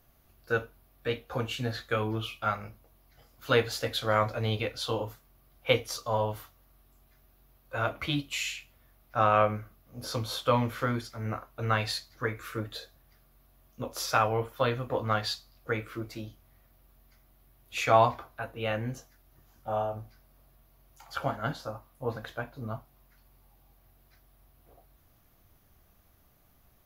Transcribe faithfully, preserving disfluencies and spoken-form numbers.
the big punchiness goes and flavour sticks around, and then you get sort of hits of uh, peach, um, some stone fruit, and a nice grapefruit, not sour flavour, but a nice grapefruity sharp at the end. Um, it's quite nice though, I wasn't expecting that.